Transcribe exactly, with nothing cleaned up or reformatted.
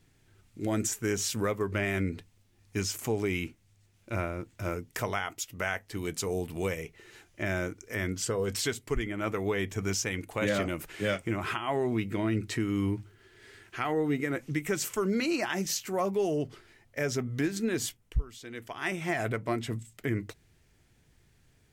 once this rubber band is fully uh, uh, collapsed back to its old way. Uh, and so it's just putting another way to the same question yeah, of, yeah. you know, how are we going to, how are we going to, because for me, I struggle as a business person. If I had a bunch of employees,